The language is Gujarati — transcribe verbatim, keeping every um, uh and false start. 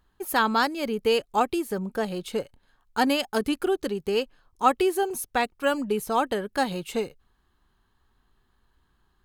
સામાન્ય રીતે ઓટીઝમ કહે છે અને અધિકૃત રીતે ઓટીઝમ સ્પેક્ટ્રમ ડિસઓર્ડર કહે છે.